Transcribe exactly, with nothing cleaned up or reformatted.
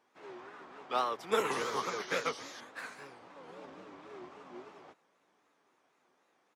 That's no.